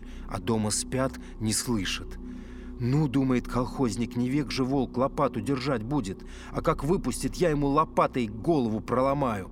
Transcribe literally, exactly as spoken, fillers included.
а дома спят, не слышат. Ну, думает колхозник, не век же волк лопату держать будет, а как выпустит, я ему лопатой голову проломаю.